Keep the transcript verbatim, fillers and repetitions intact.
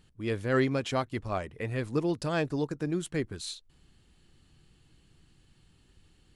We are very much occupied and have little time to look at the newspapers.